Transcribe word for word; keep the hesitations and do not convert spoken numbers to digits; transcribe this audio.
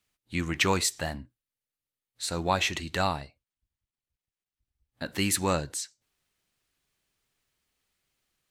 You rejoiced then, so why should he die? At these words,